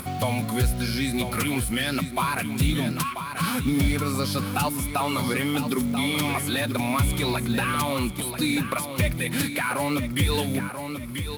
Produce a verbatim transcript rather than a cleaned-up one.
Том квесты жизни, Крым, смена парадигм. Мир зашатался, стал на время другим, а следом маски, локдаун, пустые проспекты, корона била.